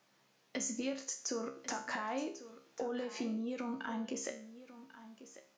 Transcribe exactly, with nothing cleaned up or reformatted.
Es wird zur Takai-Olefinierung eingesetzt.